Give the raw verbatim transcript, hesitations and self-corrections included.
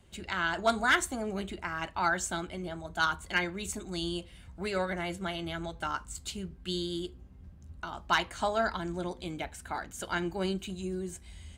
to add, one last thing I'm going to add are some enamel dots, and I recently reorganized my enamel dots to be uh, by color on little index cards. So I'm going to use